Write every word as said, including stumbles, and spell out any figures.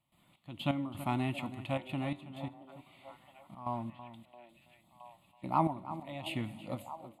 Consumer Financial Protection Agency. Um, and I want to ask you a, a